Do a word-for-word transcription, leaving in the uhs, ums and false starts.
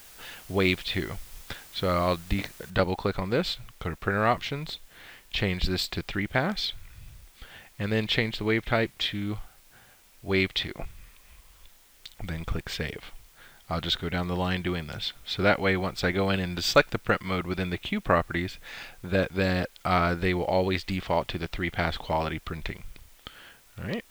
wave two. So I'll double click on this, go to printer options, change this to three pass, and then change the wave type to wave two. Then click save. I'll just go down the line doing this. So that way, once I go in and select the print mode within the Q properties, that, that uh, they will always default to the three pass quality printing. Alright,